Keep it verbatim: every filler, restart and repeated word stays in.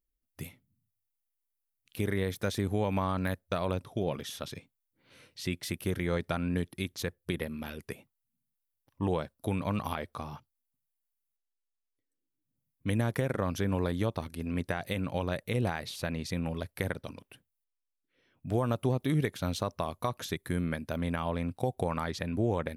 Kirjeistäsi huomaan, että olet huolissasi. Siksi kirjoitan nyt itse pidemmälti. Lue, kun on aikaa. Minä kerron sinulle jotakin, mitä en ole eläessäni sinulle kertonut. Vuonna tuhatyhdeksänsataakaksikymmentä minä olin kokonaisen vuoden